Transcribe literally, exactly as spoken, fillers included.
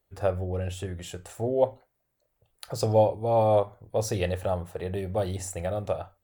här våren tjugohundratjugotvå. Alltså vad, vad, vad ser ni framför er? Det är ju bara gissningar antar jag.